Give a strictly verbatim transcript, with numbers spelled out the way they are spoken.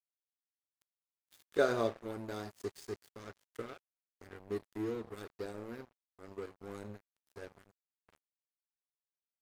Skyhawk one nine six six Foxtrot. Enter midfield, right downwind, runway one seven.